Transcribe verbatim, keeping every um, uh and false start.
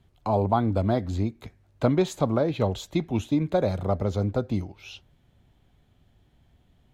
El Banc de Mèxic també estableix els tipus d'interès representatius.